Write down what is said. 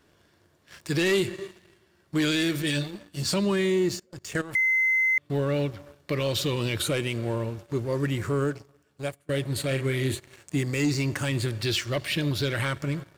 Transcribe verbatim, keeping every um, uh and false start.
Today, we live in, in some ways, a terrifying world, but also an exciting world. We've already heard, left, right, and sideways, the amazing kinds of disruptions that are happening.